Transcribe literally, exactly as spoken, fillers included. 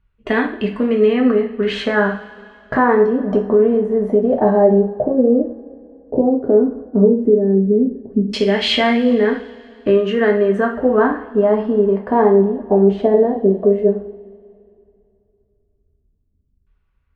mirimita ikumi n'emwe buri shaaha kandi diguri ziri ahari ikumi kwonka ahu ziraze kuhikira shaaha ina enjura neeza kuba yahiire kandi omushana nigujwa.